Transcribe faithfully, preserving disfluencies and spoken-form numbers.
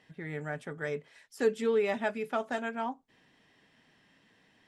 Mercury in retrograde. So Julia, have you felt that at all?